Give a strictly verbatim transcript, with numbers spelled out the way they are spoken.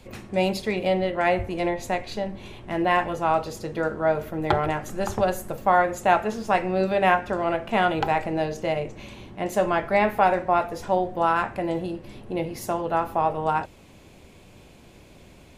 Main Street ended right at the intersection, and that was all just a dirt road from there on out. So this was the farthest out. This was like moving out to Roanoke County back in those days. And so my grandfather bought this whole block, and then he, you know, he sold off all the lots.